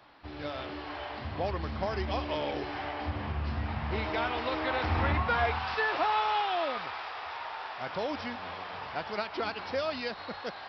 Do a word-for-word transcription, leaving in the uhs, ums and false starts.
Uh, Walter McCarty, uh-oh. He got a look at a three, makes it home! I told you. That's what I tried to tell you.